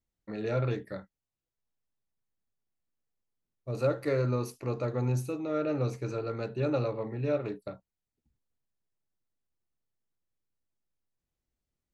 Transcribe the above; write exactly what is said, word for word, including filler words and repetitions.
Familia rica. O sea que los protagonistas no eran los que se le metían a la familia rica.